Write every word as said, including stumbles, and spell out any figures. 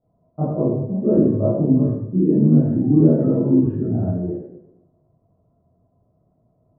La pel·lícula es va convertir en una figura revolucionària.